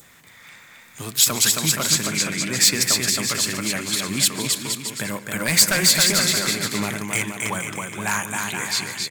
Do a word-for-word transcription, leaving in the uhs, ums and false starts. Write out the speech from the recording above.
Nosotros estamos aquí para servir a la iglesia, estamos aquí para servir a los obispos, pero, pero esta decisión se tiene que tomar el pueblo, la iglesia.